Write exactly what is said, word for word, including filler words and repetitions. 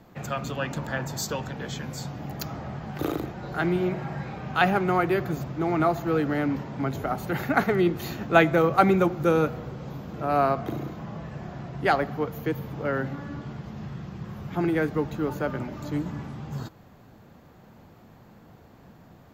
in terms of like compared to still conditions? I mean, I have no idea because no one else really ran much faster. I mean, like the, I mean the, the, uh, yeah, like what, fifth or how many guys broke two oh seven? Two?